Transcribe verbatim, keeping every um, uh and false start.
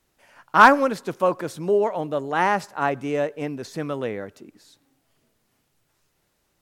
I want us to focus more on the last idea in the similarities.